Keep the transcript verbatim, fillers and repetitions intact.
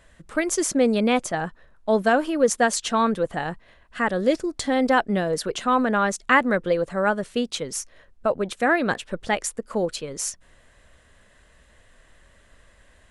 Princess Mignonetta, although he was thus charmed with her, had a little turned-up nose which harmonized admirably with her other features, but which very much perplexed the courtiers.